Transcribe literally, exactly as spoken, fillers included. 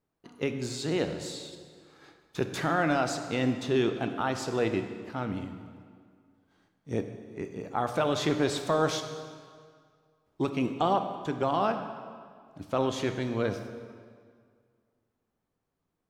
exists to turn us into an isolated commune. It, it, our fellowship is first looking up to God and fellowshipping with